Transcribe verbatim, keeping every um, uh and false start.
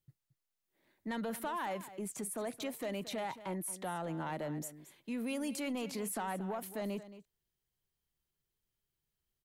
Number five is to select your furniture and styling items. You really do need to decide what furniture